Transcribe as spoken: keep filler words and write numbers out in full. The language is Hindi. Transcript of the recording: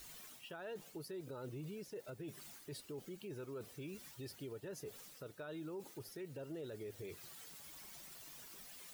शायद उसे गांधी जी से अधिक इस टोपी की जरूरत थी, जिसकी वजह से सरकारी लोग उससे डरने लगे थे।